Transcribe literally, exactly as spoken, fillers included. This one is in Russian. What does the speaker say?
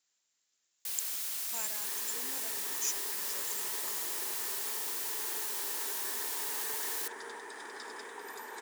Парад юмора наша уже заебал.